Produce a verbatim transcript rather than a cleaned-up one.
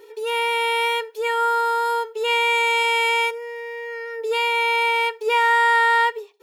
bien, bien, bien, bien, bien, bien.